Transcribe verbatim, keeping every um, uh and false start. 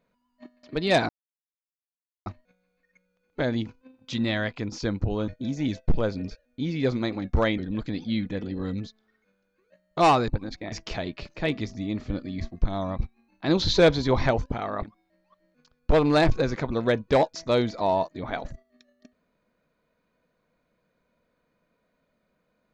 But yeah, fairly generic and simple, and easy is pleasant. Easy doesn't make my brain. I'm looking at you, Deadly Rooms. Oh, they put this guy's Cake. Cake is the infinitely useful power-up, and also serves as your health power-up. Bottom left, there's a couple of red dots. Those are your health.